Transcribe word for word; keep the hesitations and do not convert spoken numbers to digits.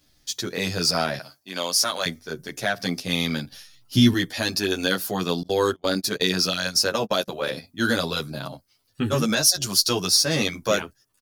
to Ahaziah. You know, it's not like the, the captain came and he repented and therefore the Lord went to Ahaziah and said, oh, by the way, you're going to live now. Mm-hmm. No, the message was still the same, but yeah.